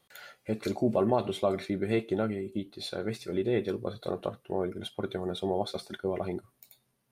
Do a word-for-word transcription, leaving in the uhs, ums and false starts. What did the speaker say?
Hetkel Kuubal maadluslaagris viibiv Heiki Nagi kiitis festivali ideed ja lubas, et annab Tartu maaülikooli spordihoones oma vastastele kõva lahingu.